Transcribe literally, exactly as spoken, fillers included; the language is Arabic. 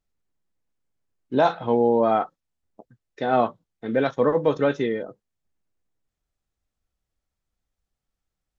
لا هو كان اه كان بيلعب في اوروبا ودلوقتي.